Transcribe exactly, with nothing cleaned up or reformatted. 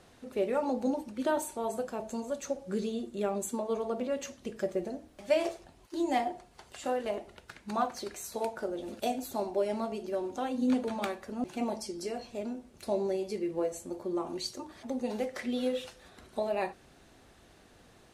veriyor ama bunu biraz fazla kattığınızda çok gri yansımalar olabiliyor. Çok dikkat edin. Ve yine şöyle Matrix Soul Color'ın en son boyama videomda yine bu markanın hem açıcı hem tonlayıcı bir boyasını kullanmıştım. Bugün de Clear olarak